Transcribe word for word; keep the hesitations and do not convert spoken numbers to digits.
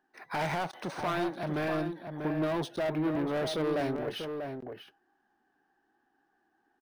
I have to find a man who knows that universal language.